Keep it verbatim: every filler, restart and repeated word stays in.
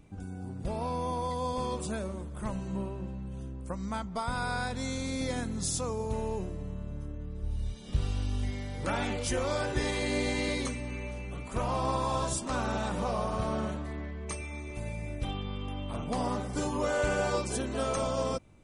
The walls have crumbled from my body and soul. Write your name across my heart. I want the world to know